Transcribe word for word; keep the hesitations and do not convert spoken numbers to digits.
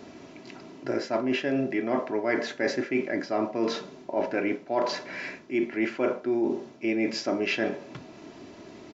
The submission did not provide specific examples of the reports it referred to in its submission.